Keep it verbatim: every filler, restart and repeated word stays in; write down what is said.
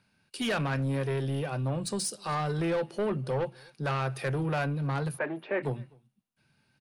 Kiamaniere li anoncos al Leopoldo la teruran malfeliĉegon?